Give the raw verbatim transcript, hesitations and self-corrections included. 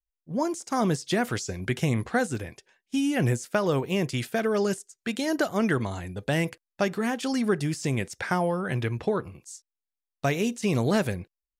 Once Thomas Jefferson became president, he and his fellow anti-federalists began to undermine the bank by gradually reducing its power and importance. By eighteen eleven,